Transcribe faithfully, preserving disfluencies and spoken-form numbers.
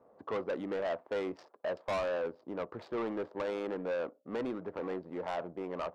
that you may have faced as far as, you know, pursuing this lane and the many different lanes that you have and being an